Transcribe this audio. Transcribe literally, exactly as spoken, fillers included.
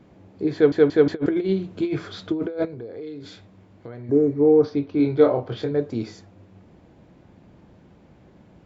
It simply gives students the edge when they go seeking job opportunities.